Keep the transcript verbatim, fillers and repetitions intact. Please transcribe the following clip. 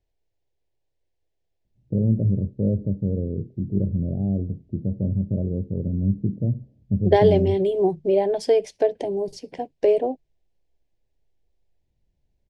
Preguntas y respuestas sobre cultura general, quizás podemos hacer algo sobre música. No sé si Dale, me tienes- animo. Mira, no soy experta en música, pero